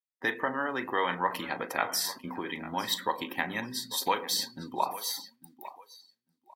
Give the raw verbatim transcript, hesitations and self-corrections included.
They primarily grow in rocky habitats, including moist rocky canyons, slopes, and bluffs.